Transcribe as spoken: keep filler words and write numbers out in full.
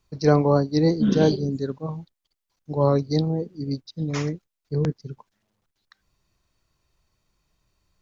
kugira ngo hagire ibyagenderwaho ngo hagenwe ibikenewe byihutirwa